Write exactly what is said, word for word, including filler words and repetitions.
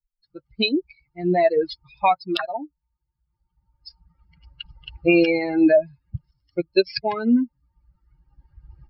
the pink, and that is Hot Metal. And for this one,